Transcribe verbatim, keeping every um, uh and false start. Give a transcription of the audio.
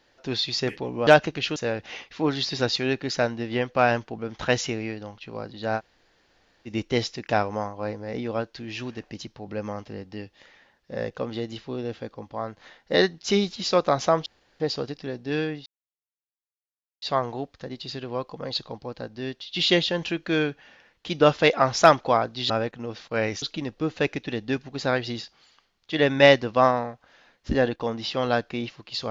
dessus ces problèmes. Déjà quelque chose, il faut juste s'assurer que ça ne devient pas un problème très sérieux. Donc tu vois, déjà, ils détestent carrément, ouais, mais il y aura toujours des petits problèmes entre les deux. Euh, comme j'ai dit, il faut les faire comprendre. Et si ils sortent ensemble, tu fais sortir tous les deux, ils sont en groupe, c'est-à-dire tu sais de voir comment ils se comportent à deux. Tu, tu cherches un truc euh, qu'ils doivent faire ensemble, quoi, du genre avec nos frères. Ce qu'ils ne peuvent faire que tous les deux pour que ça réussisse. Tu les mets devant ces genre de conditions-là qu'il faut qu'ils soient